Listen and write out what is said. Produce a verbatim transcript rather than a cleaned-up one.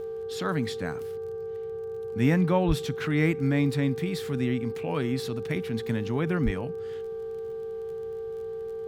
serving staff. The end goal is to create and maintain peace for the employees so the patrons can enjoy their meal,